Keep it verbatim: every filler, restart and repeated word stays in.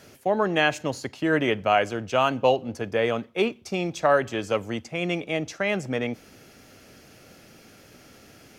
Former National Security Advisor John Bolton today on eighteen charges of retaining and transmitting